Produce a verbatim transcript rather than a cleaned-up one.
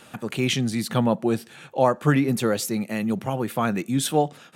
applications he's come up with are pretty interesting, and you'll probably find it useful.